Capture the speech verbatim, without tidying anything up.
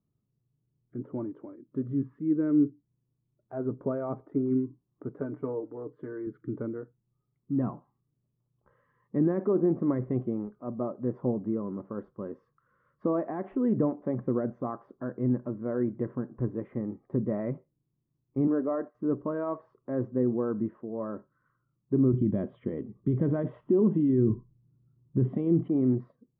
in twenty twenty? Did you see them as a playoff team, potential World Series contender? No. And that goes into my thinking about this whole deal in the first place. So I actually don't think the Red Sox are in a very different position today in regards to the playoffs as they were before the Mookie Betts trade. Because I still view the same teams